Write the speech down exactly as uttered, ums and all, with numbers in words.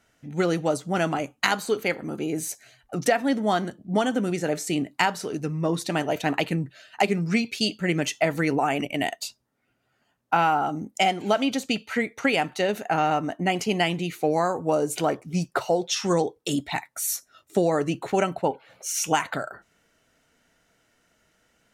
really was one of my absolute favorite movies. Definitely the one, one of the movies that I've seen absolutely the most in my lifetime. I can, I can repeat pretty much every line in it. Um, and let me just be pre- preemptive. Um, nineteen ninety-four was like the cultural apex for the quote unquote slacker.